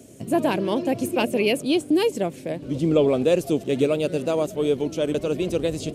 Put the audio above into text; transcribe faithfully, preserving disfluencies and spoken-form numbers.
Za darmo taki spacer jest. Jest najzdrowszy. Widzimy Lowlandersów, Jagiellonia też dała swoje vouchery. Coraz więcej organizacji się